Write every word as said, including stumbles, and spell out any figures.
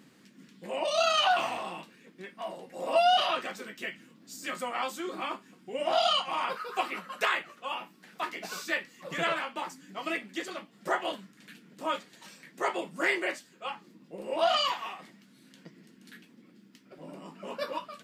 Oh! Oh, oh, I got you the kick. So, so Alsu, huh? Oh, oh, fucking die! Oh, fucking shit! Get out of that box! I'm gonna get you the purple punch! Purple rain, bitch! Uh, oh!